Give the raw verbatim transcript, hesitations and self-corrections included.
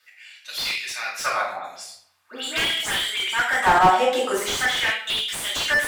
तफसील के साथ सवाल नवाज। उसमें फलसेफा का दावा है कि गुज़िश्ता शब एक सर्जिकल